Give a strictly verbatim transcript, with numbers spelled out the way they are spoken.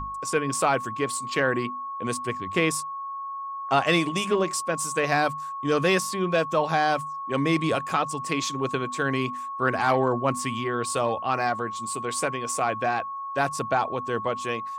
setting aside for gifts and charity in this particular case. Uh, any legal expenses they have, you know, they assume that they'll have, you know, maybe a consultation with an attorney for an hour once a year or so on average. And so they're setting aside that. That's about what they're budgeting.